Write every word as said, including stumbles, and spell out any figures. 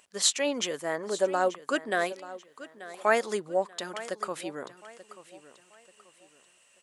The stranger then, with a loud good night, quietly walked out of the coffee room.